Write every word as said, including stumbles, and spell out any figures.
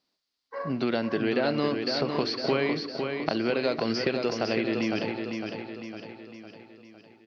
Durante el verano, Soho Square alberga conciertos al aire libre.